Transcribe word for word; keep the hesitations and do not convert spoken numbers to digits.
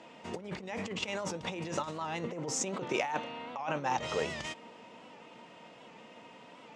When you connect your channels and pages online, they will sync with the app automatically.